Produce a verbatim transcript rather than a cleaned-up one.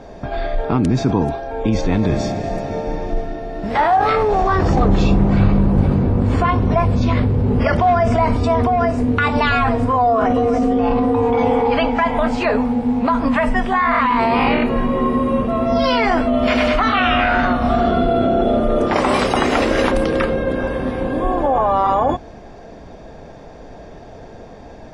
Unmissable EastEnders. Oh, unfortunately. Frank left you, your boys left you, boys, and now boys left. You think Frank wants you? Mutton dressed as lamb? You cow!